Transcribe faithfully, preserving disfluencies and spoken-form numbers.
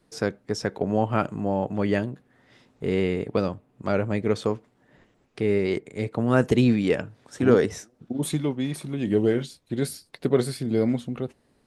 sa- que sacó Moja- Mo- Mojang, eh, bueno, ahora es Microsoft, que es como una trivia, si lo Uh, ves. uh, sí lo vi, sí lo llegué a ver. ¿Quieres, qué te parece si le damos un rato?